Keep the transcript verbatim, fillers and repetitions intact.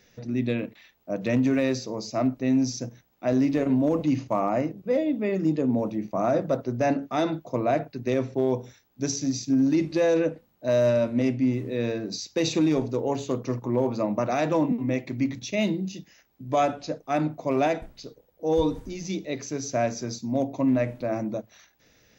little uh, dangerous or some things I little modify, very, very little modify, but then I'm collect. Therefore, this is little uh, maybe uh, especially of the also Turkolobzan, but I don't make a big change, but I'm collect all easy exercises, more connect and